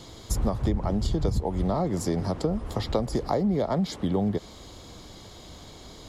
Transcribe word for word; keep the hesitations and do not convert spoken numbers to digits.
Nachdem Antje das Original gesehen hatte, verstand sie einige Anspielungen der